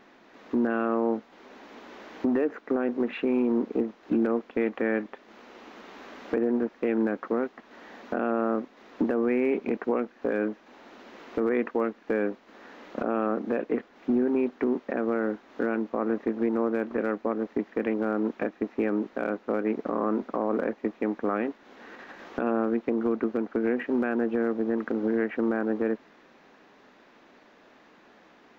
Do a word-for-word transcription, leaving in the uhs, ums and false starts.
Now this client machine is located within the same network. Uh, the way it works is the way it works is uh, that if you need to ever run policies, we know that there are policies sitting on S C C M, uh, sorry, on all S C C M clients. Uh, we can go to Configuration Manager. Within Configuration Manager,